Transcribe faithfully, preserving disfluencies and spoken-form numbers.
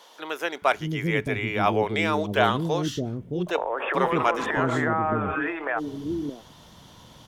Δεν υπάρχει και ιδιαίτερη αγωνία, ούτε άγχος, ούτε προβληματισμός.